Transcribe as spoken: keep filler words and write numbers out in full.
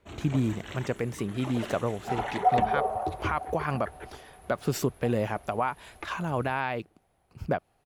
ที่ดีเนี่ยมันจะเป็นสิ่งที่ดีกับระบบเศรษฐกิจในภาพภาพกว้างแบบแบบสุดๆไปเลยครับแต่ว่าถ้าเราได้แบบ